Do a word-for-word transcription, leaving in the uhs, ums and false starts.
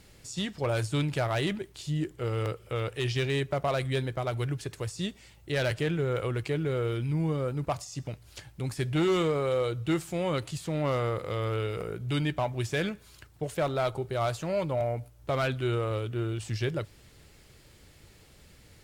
Ici, pour la zone Caraïbes, qui euh, euh, est gérée pas par la Guyane, mais par la Guadeloupe cette fois-ci, et à laquelle, euh, auquel euh, nous, euh, nous participons. Donc, c'est deux, euh, deux fonds euh, qui sont euh, euh, donnés par Bruxelles pour faire de la coopération dans pas mal de, de sujets. De la...